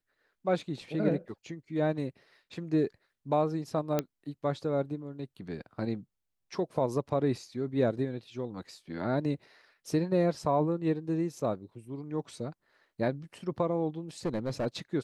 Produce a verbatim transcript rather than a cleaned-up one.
Başka hiçbir şey gerek yok. Evet. Çünkü yani şimdi bazı insanlar ilk başta verdiğim örnek gibi hani çok fazla para istiyor, bir yerde yönetici olmak istiyor. Yani senin eğer sağlığın yerinde değilse abi, huzurun yoksa, yani bir sürü para olduğunu düşünsene. Mesela çıkıyorsun